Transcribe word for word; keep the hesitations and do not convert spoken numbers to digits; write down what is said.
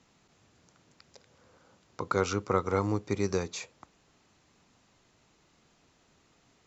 покажи программу передач